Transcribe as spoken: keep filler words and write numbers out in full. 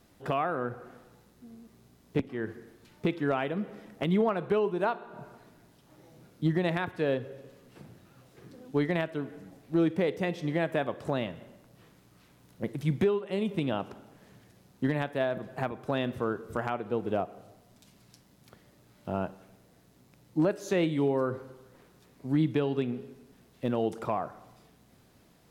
car or pick your pick your item, and you want to build it up, you're going to have to, well, you're going to have to really pay attention. You're going to have to have a plan. Right? If you build anything up, you're going to have to have, have a plan for, for how to build it up. Uh, let's say you're rebuilding an old car.